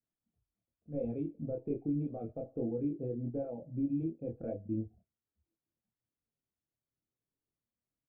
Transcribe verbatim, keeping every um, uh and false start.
Mary batté quindi i malfattori e liberò Billy e Freddie.